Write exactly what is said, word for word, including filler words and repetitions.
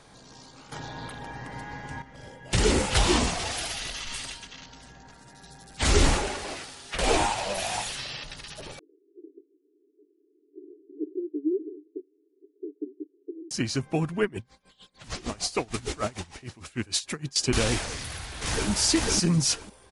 Of bored women. I saw them dragging people through the streets today. And citizens.